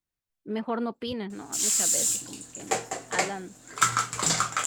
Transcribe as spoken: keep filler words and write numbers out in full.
Mejor no opines, ¿no? Muchas veces como que nos hablan